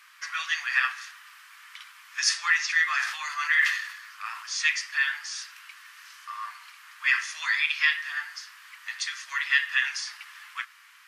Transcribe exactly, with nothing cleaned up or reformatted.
building we have this forty-three by four hundred uh, with six pens. Um, we have four eighty head pens and two forty head pens.